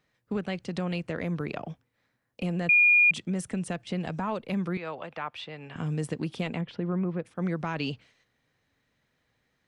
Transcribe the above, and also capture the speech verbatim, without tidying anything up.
who would like to donate their embryo. And the misconception about embryo adoption um, is that we can't actually remove it from your body.